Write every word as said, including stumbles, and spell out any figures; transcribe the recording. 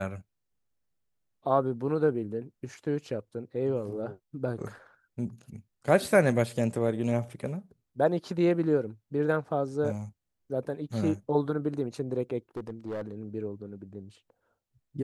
Ver. Abi bunu da bildin. Üçte üç yaptın. Eyvallah. Bak. Kaç tane başkenti var Güney Afrika'nın? Ben iki diye biliyorum. Birden fazla Ha, zaten iki ha. olduğunu bildiğim için direkt ekledim. Diğerlerinin bir olduğunu bildiğim için.